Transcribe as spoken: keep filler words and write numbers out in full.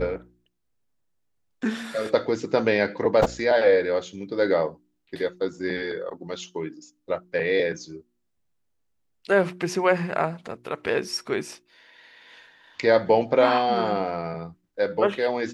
É outra coisa também, acrobacia aérea, eu acho muito legal. Queria fazer algumas coisas. Trapézio, É, eu pensei, ué, ah, tá, trapézio, essas coisas. que é bom Ah, para. É bom que é acho um